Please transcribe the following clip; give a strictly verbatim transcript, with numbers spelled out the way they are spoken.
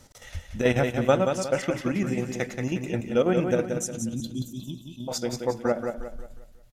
They have developed a special breathing technique in blowing dead specimens with heat pausing for breath.